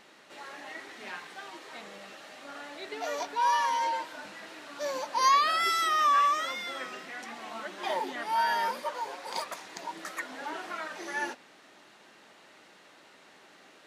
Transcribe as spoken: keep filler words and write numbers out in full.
Yeah. You're doing good.